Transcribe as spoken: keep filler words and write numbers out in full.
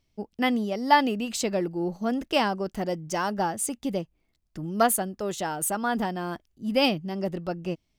ನನ್ ಎಲ್ಲಾ ನಿರೀಕ್ಷೆಗಳ್ಗೂ ಹೊಂದ್ಕೆ ಆಗೋ ಥರದ್ ಜಾಗ ಸಿಕ್ಕಿದೆ. ತುಂಬಾ ಸಂತೋಷ, ಸಮಾಧಾನ ಇದೆ ನಂಗದ್ರ್ ಬಗ್ಗೆ.